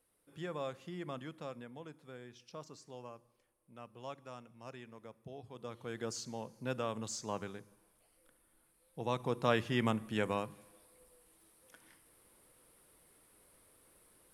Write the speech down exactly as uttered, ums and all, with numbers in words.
Pjeva himn jutarnje molitve iz časoslova na blagdan Marijinoga pohoda kojega smo nedavno slavili. Ovako taj himn pjeva.